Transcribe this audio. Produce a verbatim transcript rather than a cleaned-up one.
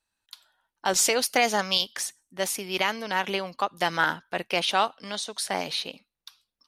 Els seus tres amics decidiran donar-li un cop de mà perquè això no succeeixi.